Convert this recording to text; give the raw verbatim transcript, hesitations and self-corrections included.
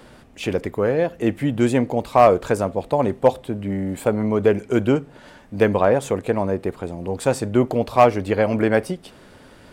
chez la T C O R. Et puis, deuxième contrat euh, très important, les portes du fameux modèle E deux d'Embraer sur lequel on a été présent. Donc ça, c'est deux contrats, je dirais, emblématiques.